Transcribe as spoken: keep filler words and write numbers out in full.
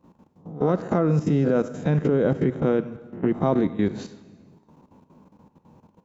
What currency does Central African Republic use?